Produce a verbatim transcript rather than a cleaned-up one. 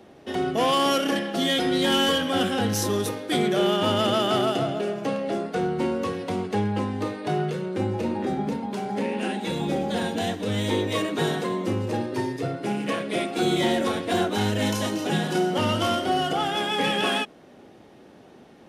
por quien mi alma suspira. De la yunta de buey, mi hermano, mira que quiero acabar temprano.